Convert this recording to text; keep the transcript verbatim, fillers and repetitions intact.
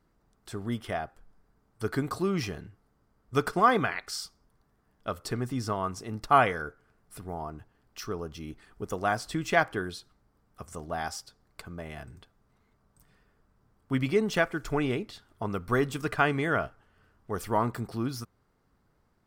to recap the conclusion, the climax of Timothy Zahn's entire Thrawn trilogy with the last two chapters of The Last Command. We begin chapter twenty-eight on the bridge of the Chimera, where Thrawn concludes